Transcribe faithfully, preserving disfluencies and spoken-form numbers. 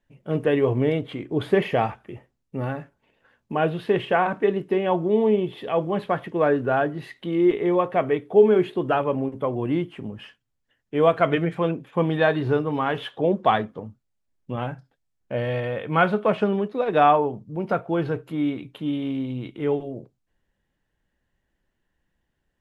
anteriormente o C Sharp, né? Mas o C Sharp ele tem alguns, algumas particularidades que eu acabei, como eu estudava muito algoritmos, eu acabei me familiarizando mais com o Python, né? É, mas eu estou achando muito legal, muita coisa que, que eu